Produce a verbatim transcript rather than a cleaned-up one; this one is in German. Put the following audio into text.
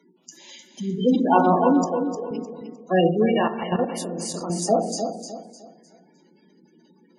Die blieb aber unten, weil Julia ein Nutzungskonzept